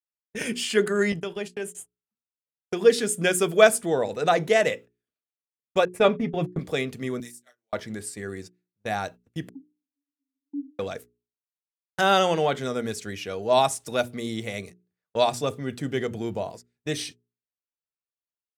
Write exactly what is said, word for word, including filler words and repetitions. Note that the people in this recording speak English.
sugary, delicious deliciousness of Westworld, and I get it. But some people have complained to me when they started watching this series that people in life. I don't want to watch another mystery show. Lost left me hanging. Lost left me with too big of blue balls. This sh-